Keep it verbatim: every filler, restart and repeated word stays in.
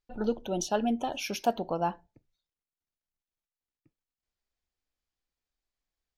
Produktuen salmenta sustatuko da.